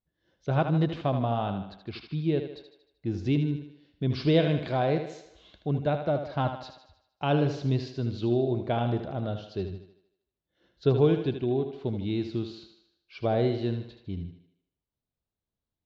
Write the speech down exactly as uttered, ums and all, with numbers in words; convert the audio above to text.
Sie haben nicht vermahnt, gespielt, gesinnt, mit dem schweren Kreuz, und dat dat hat, alles müssten so und gar nicht anders sind. So holte dort vom Jesus schweigend hin.